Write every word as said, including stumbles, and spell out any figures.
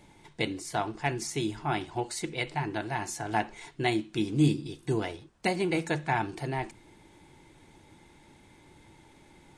เป็น สองพันสี่ร้อยหกสิบเอ็ด ล้านดอลลาร์สหรัฐในปีนี้อีกด้วยแต่ยังไดก็ตามธนา